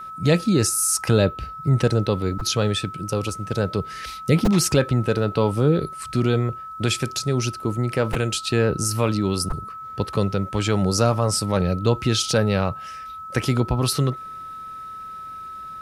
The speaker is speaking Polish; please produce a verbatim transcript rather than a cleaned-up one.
Jaki jest sklep internetowy? Trzymajmy się cały czas internetu. Jaki był sklep internetowy, w którym doświadczenie użytkownika wręcz cię zwaliło z nóg pod kątem poziomu zaawansowania, dopieszczenia, takiego po prostu no,